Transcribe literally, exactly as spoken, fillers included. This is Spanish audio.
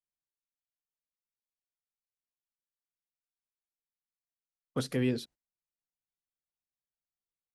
Pues qué bien.